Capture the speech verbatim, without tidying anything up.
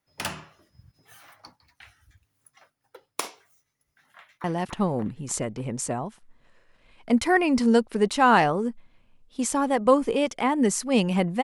I left home, he said to himself, and turning to look for the child, he saw that both it and the swing had